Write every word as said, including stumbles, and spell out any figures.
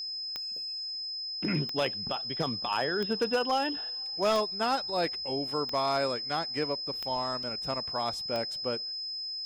like bu- become buyers at the deadline? Well, not like overbuy, like not give up the farm and a ton of prospects, but